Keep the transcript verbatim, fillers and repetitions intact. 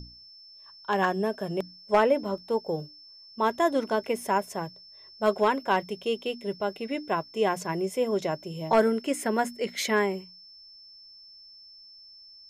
आराधना करने वाले भक्तों को माता दुर्गा के साथ साथ भगवान कार्तिकेय की कृपा की भी प्राप्ति आसानी से हो जाती है और उनकी समस्त इच्छाएं